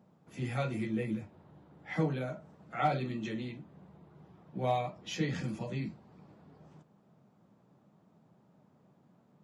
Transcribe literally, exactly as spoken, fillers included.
في هذه الليلة حول عالم جليل وشيخ فضيل